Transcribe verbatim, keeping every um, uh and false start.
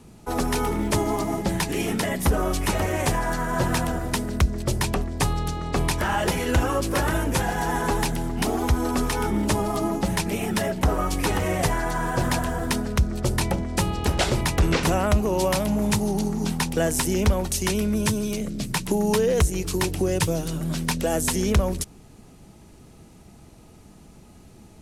Mpango wa Mungu lazima utimie, huwezi kukwepa, lazima utimie.